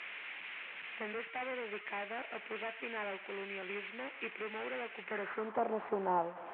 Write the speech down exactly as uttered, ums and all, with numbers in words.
També estava dedicada a posar final al colonialisme i promoure la cooperació internacional.